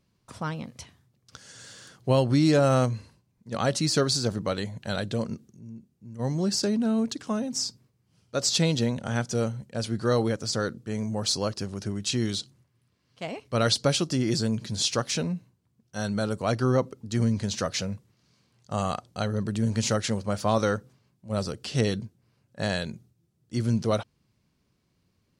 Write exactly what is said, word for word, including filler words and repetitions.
client? Well, we, uh, you know, I T services everybody, and I don't n- normally say no to clients. That's changing. I have to, as we grow, we have to start being more selective with who we choose. Okay. But our specialty is in construction and medical. I grew up doing construction. Uh, I remember doing construction with my father when I was a kid, and even throughout